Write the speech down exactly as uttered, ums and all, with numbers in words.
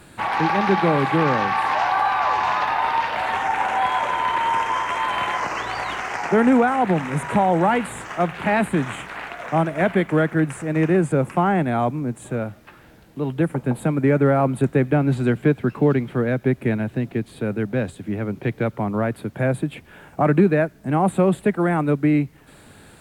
The Indigo Girls. Their new album is called Rites of Passage on Epic Records, and it is a fine album. It's uh, a little different than some of the other albums that they've done. This is their fifth recording for Epic, and I think it's uh, their best if you haven't picked up on Rites of Passage. Ought to do that. And also, stick around. There'll be